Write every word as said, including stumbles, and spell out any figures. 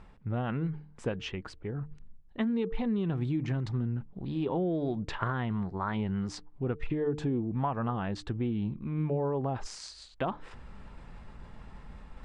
"Then," said Shakespeare, "in the opinion of you gentlemen, we old-time lions would appear to modern eyes to be more or less stuff?"